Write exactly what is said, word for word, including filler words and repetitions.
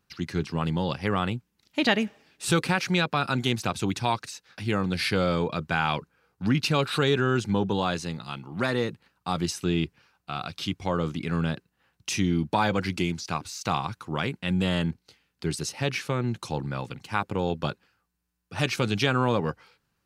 Street Code's Ronnie Mola. Hey, Ronnie. Hey, Teddy. So catch me up on, on GameStop. So we talked here on the show about retail traders mobilizing on Reddit, obviously uh, a key part of the internet, to buy a bunch of GameStop stock, right? And then there's this hedge fund called Melvin Capital, but hedge funds in general that were